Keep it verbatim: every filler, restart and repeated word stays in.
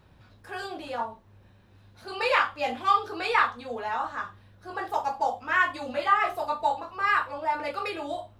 ครึ่งเดียวคือไม่อยากเปลี่ยนห้องคือไม่อยากอยู่แล้วค่ะคือมันสกปรกมากอยู่ไม่ได้สกปรกมากๆโรงแรมอะไรก็ไม่รู้